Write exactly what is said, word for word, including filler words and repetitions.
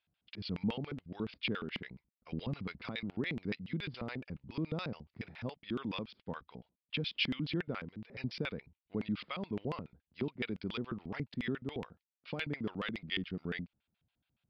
'Tis a moment worth cherishing. A one-of-a-kind ring that you design at Blue Nile can help your love sparkle. Just choose your diamond and setting. When you've found the one, you'll get it delivered right to your door. Finding the right engagement ring